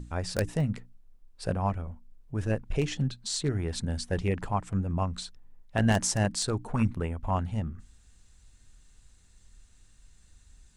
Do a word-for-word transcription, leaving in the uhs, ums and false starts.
Ice, I think, said Otto, with that patient seriousness that he had caught from the monks, and that sat so quaintly upon him.